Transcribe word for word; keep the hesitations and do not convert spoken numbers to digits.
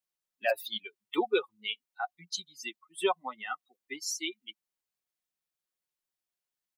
La ville d'Obernai a utilisé plusieurs moyens pour baisser les coûts.